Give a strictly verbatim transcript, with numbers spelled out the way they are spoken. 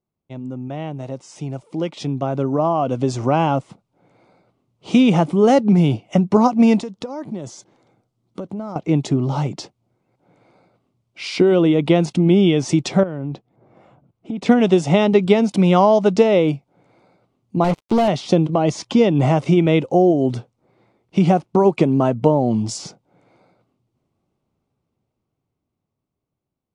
I am the man that hath seen affliction by the rod of his wrath. He hath led me and brought me into darkness, but not into light. Surely against me is he turned. He turneth his hand against me all the day. My flesh and my skin hath he made old. He hath broken my bones.